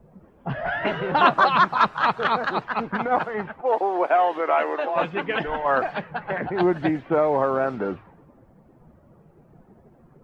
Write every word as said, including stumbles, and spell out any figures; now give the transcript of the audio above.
Knowing full well that I would lock the door, and it would be so horrendous.